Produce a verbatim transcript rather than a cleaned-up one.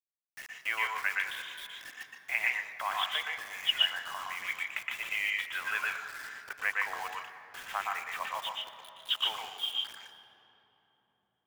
new apprentices, and by strengthening the Australian economy, we can continue to deliver the record funding for hospitals, schools,